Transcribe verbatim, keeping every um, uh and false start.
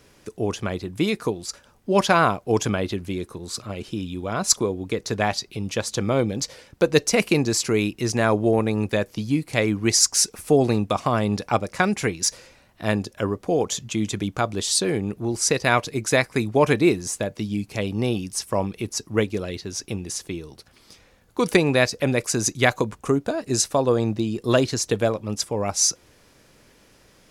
The automated vehicles. What are automated vehicles, I hear you ask? Well, we'll get to that in just a moment. But the tech industry is now warning that the U K risks falling behind other countries. And a report due to be published soon will set out exactly what it is that the U K needs from its regulators in this field. Good thing that M L E X's Jakob Krupa is following the latest developments for us.